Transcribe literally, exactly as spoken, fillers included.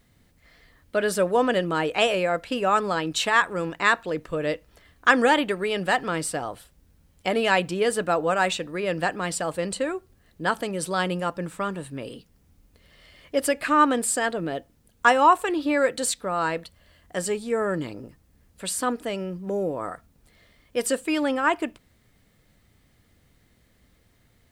But as a woman in my A A R P online chat room aptly put it, I'm ready to reinvent myself. Any ideas about what I should reinvent myself into? Nothing is lining up in front of me. It's a common sentiment. I often hear it described as a yearning for something more. It's a feeling I could